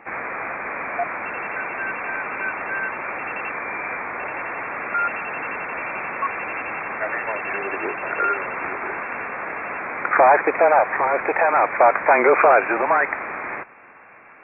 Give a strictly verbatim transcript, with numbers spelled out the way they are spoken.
Five to ten up, five to ten up, Fox Tango five to the mic.